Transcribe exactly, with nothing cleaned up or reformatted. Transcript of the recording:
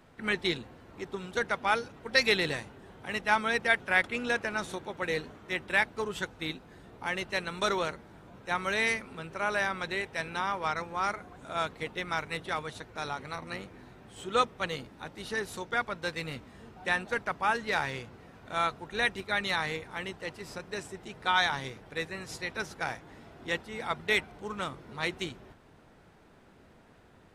मिळतील की तुमचं टपाल कुठे गेलेलं आहे आणि त्यामुळे त्या ट्रॅकिंगला त्यांना सोपं पडेल, ते ट्रॅक करू शकतील आणि त्या नंबरवर. त्यामुळे मंत्रालयामध्ये त्यांना वारंवार खेटे मारण्याची आवश्यकता लागणार नाही. सुलभपणे अतिशय सोप्या पद्धतीने त्यांचं टपाल जे आहे कुठल्या ठिकाणी आहे आणि त्याची सद्यस्थिती काय आहे, प्रेझेंट स्टेटस काय, याची अपडेट पूर्ण माहिती